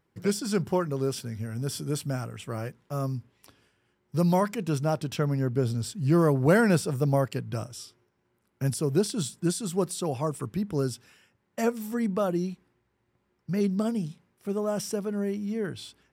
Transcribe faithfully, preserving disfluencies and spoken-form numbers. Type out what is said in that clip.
This is important to listening here, and this this matters, right? Um, the market does not determine your business. Your awareness of the market does. And so this is this is what's so hard for people is everybody made money for the last seven or eight years.